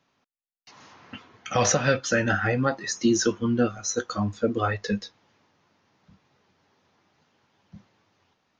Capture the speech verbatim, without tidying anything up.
Außerhalb seiner Heimat ist diese Hunderasse kaum verbreitet.